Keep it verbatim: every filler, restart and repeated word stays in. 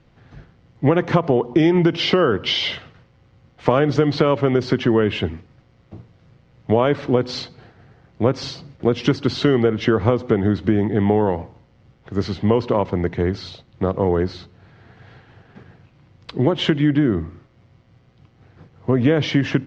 When a couple in the church finds themselves in this situation, wife, let's let's let's just assume that it's your husband who's being immoral, because this is most often the case, not always. What should you do? Well, yes, you should